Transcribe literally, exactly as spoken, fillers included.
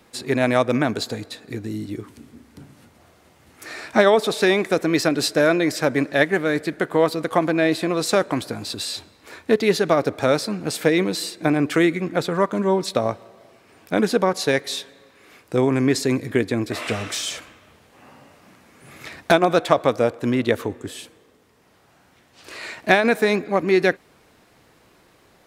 in any other member state in the E U. I also think that the misunderstandings have been aggravated because of the combination of the circumstances. It is about a person as famous and intriguing as a rock and roll star, and it's about sex. The only missing ingredient is drugs. And on the top of that, the media focus. Anything what media